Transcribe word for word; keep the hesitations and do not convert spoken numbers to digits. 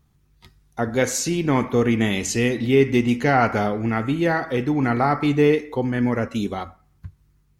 A Gassino Torinese gli è dedicata una via ed una lapide commemorativa.